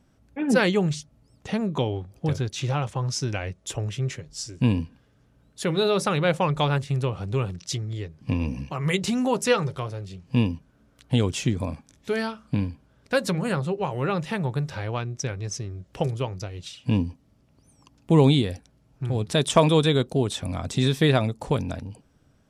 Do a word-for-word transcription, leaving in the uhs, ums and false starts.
嗯、再用 Tango 或者其他的方式来重新诠释。嗯，所以我们那时候上礼拜放了高山青之后，很多人很惊艳。嗯，啊，没听过这样的高山青。嗯，很有趣哈、哦。对啊，嗯，但怎么会想说哇，我让 Tango 跟台湾这两件事情碰撞在一起？嗯，不容易耶。嗯、我在创作这个过程啊，其实非常的困难。